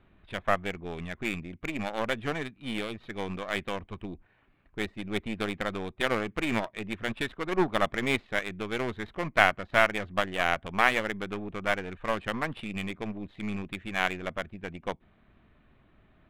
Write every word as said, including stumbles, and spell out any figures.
ci fa vergogna. Quindi il primo ho ragione io, il secondo hai torto tu. Questi due titoli tradotti. Allora, il primo è di Francesco De Luca, la premessa è doverosa e scontata, Sarri ha sbagliato, mai avrebbe dovuto dare del frocio a Mancini nei convulsi minuti finali della partita di Coppa